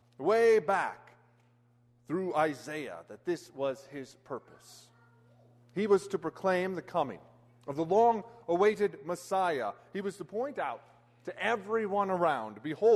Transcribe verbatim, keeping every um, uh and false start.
way back through Isaiah that this was his purpose. He was to proclaim the coming of the long-awaited Messiah. He was to point out to everyone around, behold,